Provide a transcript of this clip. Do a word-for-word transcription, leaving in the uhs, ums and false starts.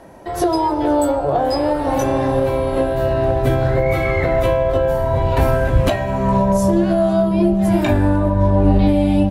Don't know why.